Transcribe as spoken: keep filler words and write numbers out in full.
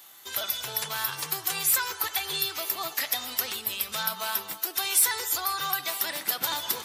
Farkowa bai san kuɗin ba ko kaɗan bai nema ba, bai san tsoro da fargaba ko